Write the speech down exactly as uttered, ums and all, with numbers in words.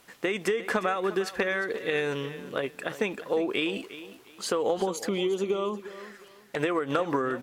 They did come out with this pair in, like, I think oh eight, so almost two years ago, and they were numbered.